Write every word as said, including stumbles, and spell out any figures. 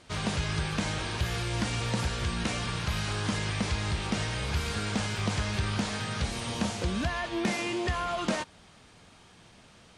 Let me know that